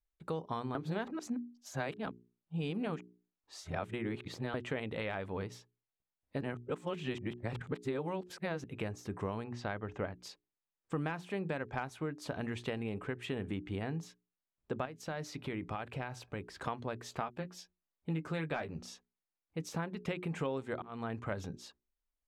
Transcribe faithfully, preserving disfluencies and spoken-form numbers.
online trained A I voice, and the world against the growing cyber threats. From mastering better passwords to understanding encryption and V P Ns, the Bite-Sized Security Podcast breaks complex topics into clear guidance. It's time to take control of your online presence.